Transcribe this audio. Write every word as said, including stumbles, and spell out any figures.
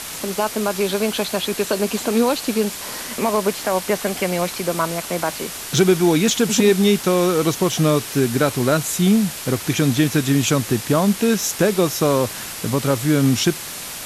Prawda? Tym bardziej, że większość naszych piosenek jest o miłości, więc mogą być to piosenki o miłości do mamy jak najbardziej. Żeby było jeszcze przyjemniej, to rozpocznę od gratulacji. Rok tysiąc dziewięćset dziewięćdziesiąty piąty. Z tego, co potrafiłem szybko